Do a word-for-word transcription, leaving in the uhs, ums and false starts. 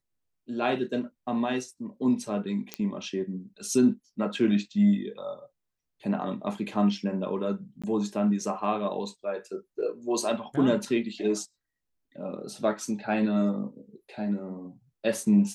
leidet denn am meisten unter den Klimaschäden? Es sind natürlich die, äh, keine Ahnung, afrikanischen Länder oder wo sich dann die Sahara ausbreitet, äh, wo es einfach ja. unerträglich ist. Äh, es wachsen keine, keine Essens,